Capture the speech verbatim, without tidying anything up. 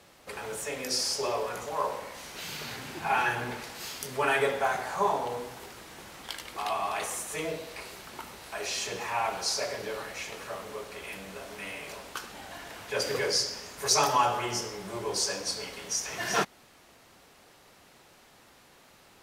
And the thing is slow and horrible. And when I get back home, uh, I think I should have a second generation Chromebook in the mail. Just because, for some odd reason, Google sends me these things.